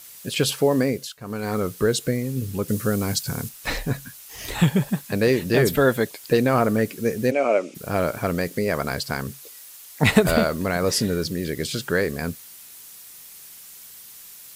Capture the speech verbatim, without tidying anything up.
It's just four mates coming out of Brisbane looking for a nice time. And they, dude, that's perfect. They know how to make, they, they know how to, how to, how to make me have a nice time. uh, when I listen to this music, it's just great, man.